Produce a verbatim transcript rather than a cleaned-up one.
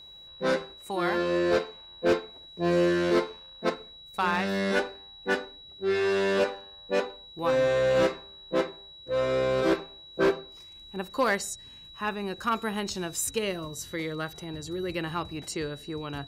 four, five, one. And of course, having a comprehension of scales for your left hand is really going to help you too if you want to